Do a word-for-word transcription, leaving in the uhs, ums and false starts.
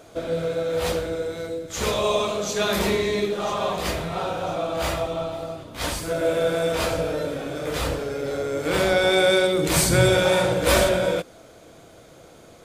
چون شهید